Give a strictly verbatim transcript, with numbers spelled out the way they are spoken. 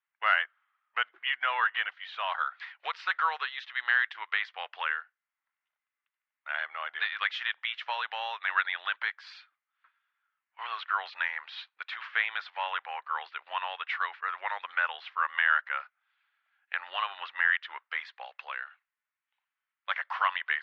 Right. But you'd know her again if you saw her. What's the girl that used to be married to a baseball player? I have no idea. They, like, she did beach volleyball, and they were in the Olympics. What were those girls' names? The two famous volleyball girls that won all the trophy, or won all the medals for America. And one of them was married to a baseball player. Like a crummy baseball